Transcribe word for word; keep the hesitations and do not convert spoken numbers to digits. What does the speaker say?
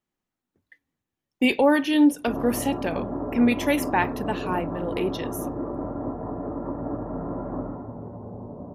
The origins of Grosseto can be traced back to the High Middle Ages.